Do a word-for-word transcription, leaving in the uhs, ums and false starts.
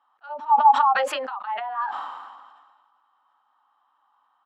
เออพอพอพอไปซีนต่อไปได้ละ